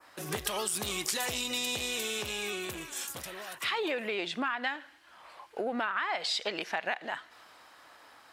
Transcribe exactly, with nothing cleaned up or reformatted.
بتعوزني تلاقيني. حيوا اللي يجمعنا ومعاش اللي فرقنا.